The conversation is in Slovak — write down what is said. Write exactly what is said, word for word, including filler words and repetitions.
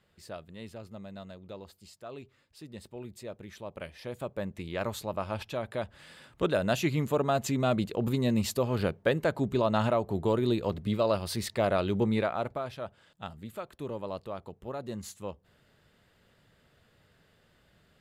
sa v nej zaznamenané udalosti stali, si dnes polícia prišla pre šéfa Penty Jaroslava Haščáka. Podľa našich informácií má byť obvinený z toho, že Penta kúpila nahrávku Gorily od bývalého siskára Ľubomíra Arpáša a vyfakturovala to ako poradenstvo.